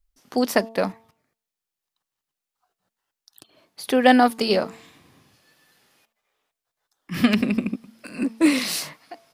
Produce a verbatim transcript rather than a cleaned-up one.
पूछ सकते हो। Student of the year.